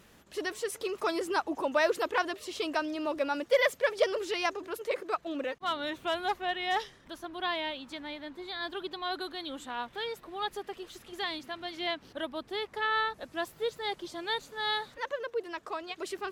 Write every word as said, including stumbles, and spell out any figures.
Przede wszystkim koniec z nauką, bo ja już naprawdę przysięgam, nie mogę. Mamy tyle sprawdzianów, że ja po prostu ja chyba umrę. Mamy już plan na ferie. Do samuraja idzie na jeden tydzień, a na drugi do małego geniusza. To jest kumulacja takich wszystkich zajęć. Tam będzie robotyka, plastyczne, jakieś taneczne. Na pewno pójdę na konie, bo się